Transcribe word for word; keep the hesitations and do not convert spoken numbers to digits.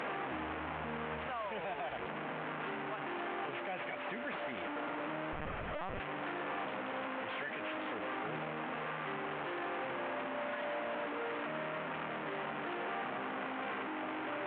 So, what? This guy's got super speed. Restricted for